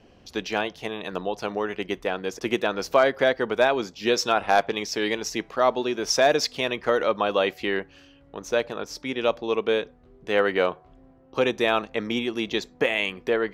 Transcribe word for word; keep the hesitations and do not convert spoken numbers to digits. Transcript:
the giant cannon and the multi-mortar to get down this to get down this firecracker, but that was just not happening. So you're gonna see probably the saddest cannon cart of my life here. One second, let's speed it up a little bit. There we go. Put it down immediately, just bang. There we